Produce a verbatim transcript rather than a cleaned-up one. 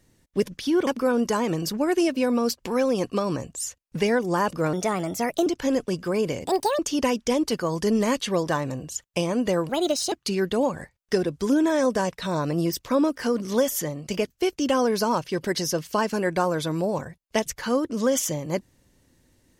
with beautiful lab-grown diamonds worthy of your most brilliant moments. Their lab-grown diamonds are independently graded and guaranteed identical to natural diamonds, and they're ready to ship to your door. Go to Blue Nile dot com and use promo code LISTEN to get fifty dollars off your purchase of five hundred dollars or more. That's code LISTEN at